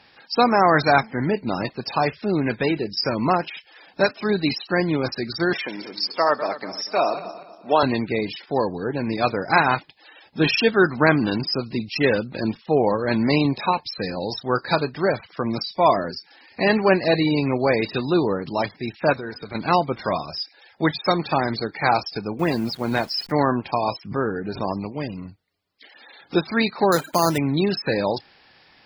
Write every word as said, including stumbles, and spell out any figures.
Some hours after midnight, the typhoon abated so much that through the strenuous exertions of Starbuck and Stubb, one engaged forward and the other aft, the shivered remnants of the jib and fore and main topsails were cut adrift from the spars, and went eddying away to leeward like the feathers of an albatross, which sometimes are cast to the winds when that storm-tossed bird is on the wing. The three corresponding new sails